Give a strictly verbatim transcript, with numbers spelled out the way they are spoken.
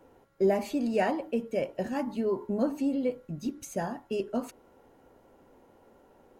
La filiale était Radio Móvil d'Ipsa et offrait